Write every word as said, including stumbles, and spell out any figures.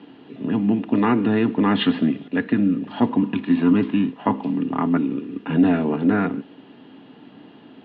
ممكن عندها يمكن عشر سنين، لكن حكم التزاماتي حكم العمل هنا وهنا